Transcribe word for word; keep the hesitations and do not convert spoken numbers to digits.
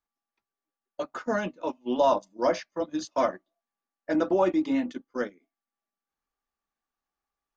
A current of love rushed from his heart, and the boy began to pray.